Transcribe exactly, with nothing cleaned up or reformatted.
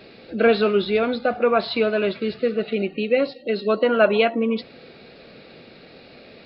Resolucions d'aprovació de les llistes definitives esgoten la via administrativa.